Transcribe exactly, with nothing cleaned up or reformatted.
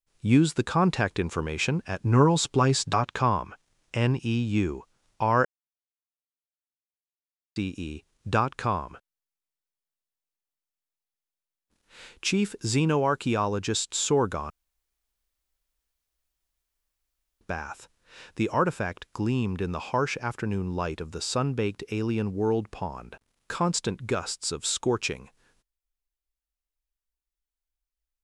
Use the contact information at neural splice dot com, N E U R C E dot com. Chief Xenoarchaeologist Sorgon, Bath. The artifact gleamed in the harsh afternoon light of the sun-baked alien world pond. Constant gusts of scorching,